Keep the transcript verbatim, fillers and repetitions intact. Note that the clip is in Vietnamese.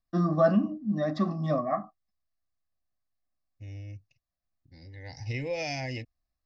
tư vấn, nói chung nhiều lắm. Ừ. Hiếu uh,